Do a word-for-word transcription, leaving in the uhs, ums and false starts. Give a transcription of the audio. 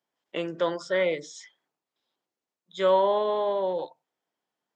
Entonces, yo